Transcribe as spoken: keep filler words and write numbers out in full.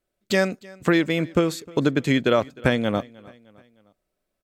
flyr Vimpus och det betyder att pengarna